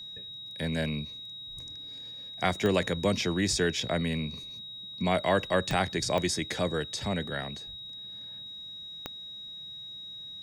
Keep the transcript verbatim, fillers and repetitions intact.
And then after like a bunch of research, I mean, my our, our tactics obviously cover a ton of ground.